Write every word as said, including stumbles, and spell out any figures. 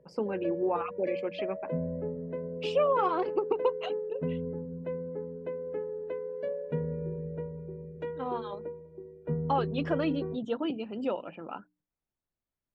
送个礼物啊，或者说吃个饭。是吗？哦，哦，你可能已经你结婚已经很久了是吧？